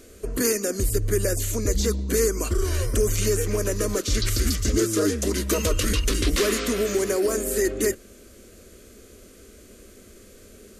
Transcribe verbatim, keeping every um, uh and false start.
Pena misepela zifuna check bema twelve years mwana na ma chick fifteen years ayikuri kama pipi wali tu mwana one set